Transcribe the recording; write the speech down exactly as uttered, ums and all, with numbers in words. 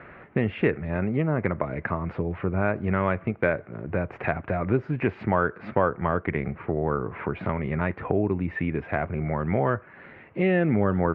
then shit, man, you're not going to buy a console for that. You know, I think that uh, that's tapped out. This is just smart, smart marketing for, for Sony, and I totally see this happening more and more, and more and more